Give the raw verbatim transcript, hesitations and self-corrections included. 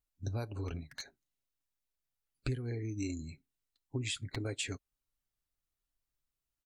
Два дворника. Первое видение. Уличный кабачок.